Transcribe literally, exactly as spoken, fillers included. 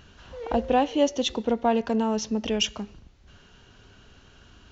отправь весточку пропали каналы смотрешка